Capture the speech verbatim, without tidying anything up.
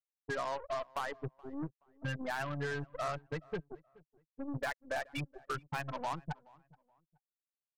They all uh, five to three, and then the Islanders uh, six to six. Back to back games for the first time in a long time.